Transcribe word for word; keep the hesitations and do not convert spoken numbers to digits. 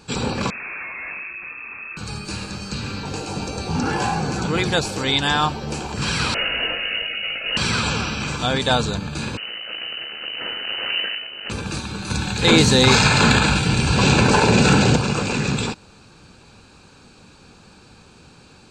I believe he does three now. No, he doesn't. Easy.